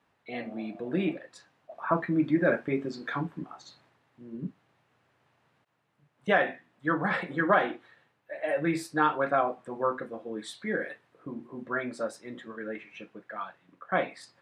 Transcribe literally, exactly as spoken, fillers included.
and we believe it. How can we do that if faith doesn't come from us? Mm-hmm. Yeah, you're right. You're right. At least not without the work of the Holy Spirit, who, who brings us into a relationship with God in Christ.